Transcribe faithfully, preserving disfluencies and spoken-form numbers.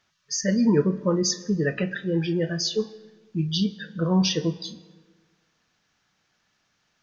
Sa ligne reprend l'esprit de la quatrième génération du Jeep Grand Cherokee.